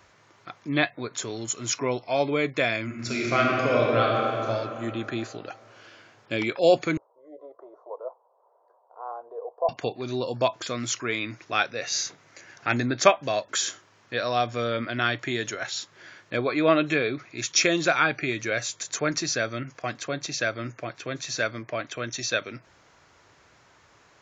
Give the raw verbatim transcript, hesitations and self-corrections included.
Network Tools and scroll all the way down until you find a program called U D P Floodr. Now you open U D P Floodr and it'll pop up with a little box on the screen like this, and in the top box it'll have um, an I P address. Now what you want to do is change that I P address to twenty-seven dot twenty-seven dot twenty-seven dot twenty-seven.